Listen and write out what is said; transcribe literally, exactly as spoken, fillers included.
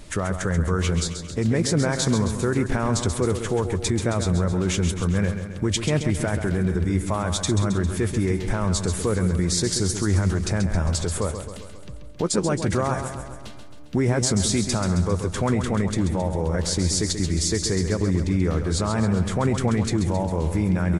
drivetrain versions, it makes a maximum of thirty pounds to foot of torque at two thousand revolutions per minute, which can't be factored into the V five's two hundred fifty-eight pounds to foot and the V six's three hundred ten pounds to foot. What's it like to drive? We had some seat time in both the twenty twenty-two Volvo X C sixty V six A W D R design and the twenty twenty-two Volvo V ninety